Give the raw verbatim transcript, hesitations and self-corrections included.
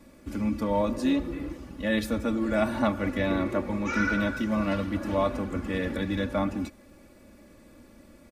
Venuto oggi, ieri è stata dura perché è una tappa molto impegnativa, non ero abituato perché tra i dilettanti